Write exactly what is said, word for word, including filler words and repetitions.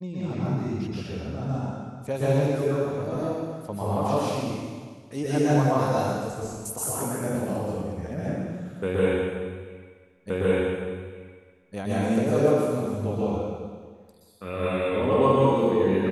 يعني عندي مشكلة أنا فعلًا في أوقات فما فما أعرفش أعرفش إيه إيه أنهي أنهي واحدة واحدة تس تستحق تستحق منّي منّي أفضل من كمان. فاهم، فاهم. يعني أنت يعني إيه أنت إيه رأيك رأيك في في الموضوع الموضوع ده؟ ده؟ آآ والله برضه يعني